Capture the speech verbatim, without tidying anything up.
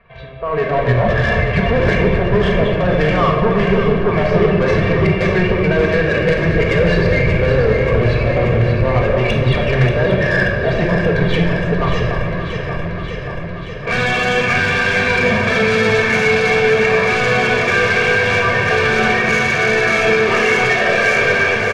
Par les dents des dents. Du coup, je vous propose qu'on se passe déjà un beau vidéo pour commencer. Bah, c'est une technique comme la modèle avec le Tiger, c'est ce qui correspond à la définition du métal. On s'écoute ça tout de suite, c'est parti.